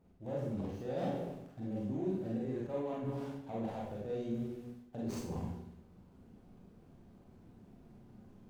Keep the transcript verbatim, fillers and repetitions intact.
وزن الشاة الممدود الذي يتكون حول حفتي الاستوانة.